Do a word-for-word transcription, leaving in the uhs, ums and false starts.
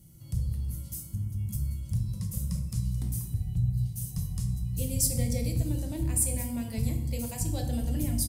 Ini sudah jadi teman-teman asinan mangganya. Terima kasih buat teman-teman yang